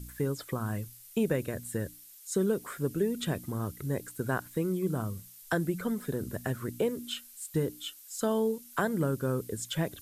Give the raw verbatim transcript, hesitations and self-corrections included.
feels fly. eBay gets it. So look for the blue check mark next to that thing you love and be confident that every inch, stitch, sole, and logo is checked